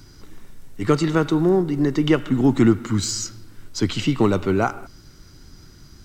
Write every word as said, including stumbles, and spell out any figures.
Et quand il vint au monde, il n'était guère plus gros que le pouce, ce qui fit qu'on l'appela